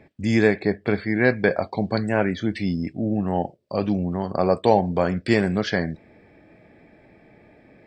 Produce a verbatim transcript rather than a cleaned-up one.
Dire che preferirebbe accompagnare i suoi figli uno ad uno alla tomba in piena innocenza